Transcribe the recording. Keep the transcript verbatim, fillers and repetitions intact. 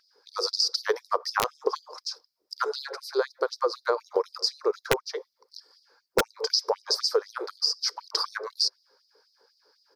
Also das Training war plangebraucht, Anleitung vielleicht manchmal sogar auch Moderation oder Coaching. Und Sport ist was völlig anderes. Sport treiben ist